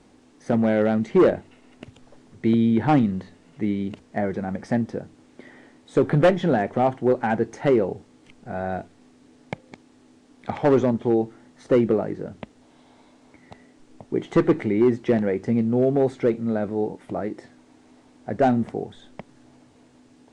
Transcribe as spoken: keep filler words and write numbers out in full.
somewhere around here, behind the aerodynamic center. So conventional aircraft will add a tail, uh, a horizontal stabilizer, which typically is generating in normal straight and level flight a downforce.